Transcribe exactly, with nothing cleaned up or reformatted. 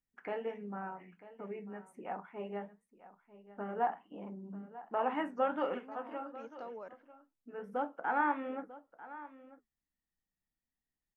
اتكلم مع طبيب نفسي او حاجة. فلا يعني بلاحظ برضو الموضوع الفترة. بيتطور. بالظبط. انا عن